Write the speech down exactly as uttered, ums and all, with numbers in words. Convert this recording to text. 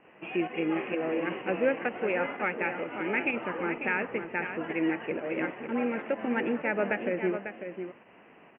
tíz gramnyi kilója. A zöldfaszója fajtától függ. Megint csak van száz és százhúsz gramnyi kilója. Ami most tokom van, inkább a befőzni.